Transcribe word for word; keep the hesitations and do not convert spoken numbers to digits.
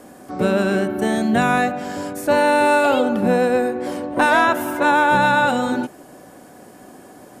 But then I found her, I found